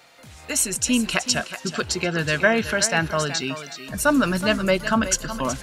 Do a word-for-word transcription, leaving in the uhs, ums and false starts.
This is Team Ketchup, who put together their very first anthology, and some of them had never made comics before.